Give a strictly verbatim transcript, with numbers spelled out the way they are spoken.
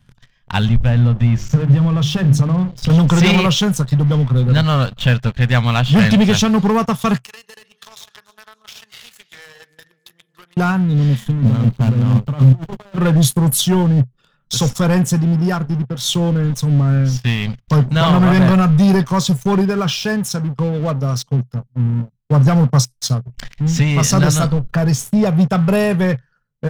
a livello di... Crediamo alla scienza, no? Se non crediamo sì. alla scienza, chi dobbiamo credere? No, no, certo, crediamo alla scienza. Gli ultimi che ci hanno provato a far credere di cose che non erano scientifiche negli ultimi duemila anni non è finito. No, no. Tra guerre, distruzioni, sofferenze di miliardi di persone, insomma. È... Sì. Poi no, quando mi vengono a dire cose fuori della scienza, dico, guarda, ascolta, guardiamo il passato. Il sì, passato no, è no. stato carestia, vita breve,